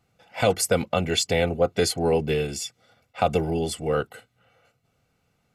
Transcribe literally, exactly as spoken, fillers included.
helps them understand what this world is, how the rules work,